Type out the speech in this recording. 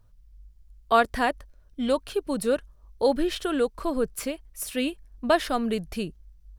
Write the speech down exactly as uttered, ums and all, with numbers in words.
অর্থাৎ লক্ষ্মী পুজোর অভীষ্ট লক্ষ্য হচ্ছে শ্রী বা সমৃদ্ধি।